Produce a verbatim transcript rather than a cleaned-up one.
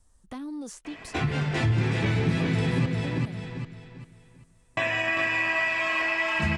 Down the steep slope.